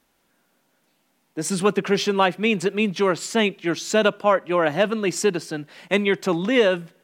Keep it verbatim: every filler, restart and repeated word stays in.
This is what the Christian life means. It means you're a saint, you're set apart, you're a heavenly citizen, and you're to live